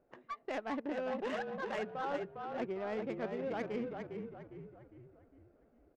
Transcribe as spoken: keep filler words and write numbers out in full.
Step by step. Lights off. Okay, now you can continue. Okay, okay, okay.